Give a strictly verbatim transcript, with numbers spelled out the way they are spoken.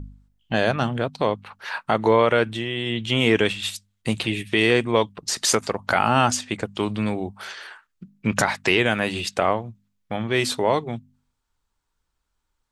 É, não, já topo. Agora de dinheiro, a gente tem que ver logo se precisa trocar, se fica tudo no, em carteira, né, digital. Vamos ver isso logo?